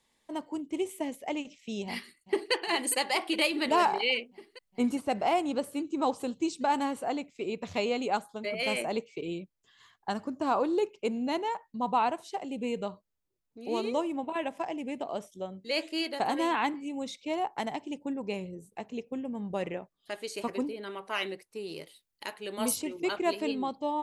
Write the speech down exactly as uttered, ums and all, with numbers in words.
انا كنت لسه هسألك فيها. انا سابقاكي دايما ولا لا ايه؟ انت سبقاني، بس انت ما وصلتيش بقى انا هسألك في ايه. تخيلي اصلا كنت بايه؟ هسألك في ايه. انا كنت هقولك ان انا ما بعرفش اقلي بيضة. ايه؟ والله ما بعرف اقلي بيضة اصلا. ليه كده فانا طيب؟ عندي مشكلة، انا اكلي كله جاهز، اكلي كله من بره. خافيش يا حبيبتي، فكنت، هنا مطاعم كتير، اكل مش مصري الفكرة واكل في هندي.